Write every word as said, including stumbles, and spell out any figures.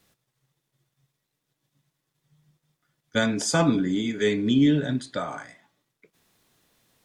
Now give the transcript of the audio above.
Then suddenly they kneel and die.